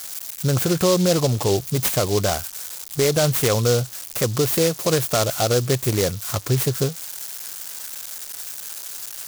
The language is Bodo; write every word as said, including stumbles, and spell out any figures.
नोंसोरथ' मेरगमखौ मिथिखागौ दा। बे दानसेयावनो खेबबेसे फरेस्टार आरो बेटेलियन हाबफैसोखो?